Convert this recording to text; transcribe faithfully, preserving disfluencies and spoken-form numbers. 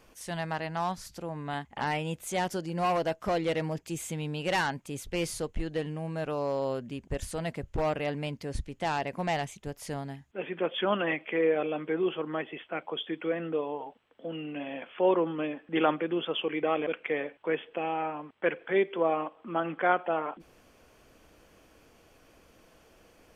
Mare Nostrum ha iniziato di nuovo ad accogliere moltissimi migranti, spesso più del numero di persone che può realmente ospitare. Com'è la situazione? La situazione è che a Lampedusa ormai si sta costituendo un forum di Lampedusa solidale, perché questa perpetua mancata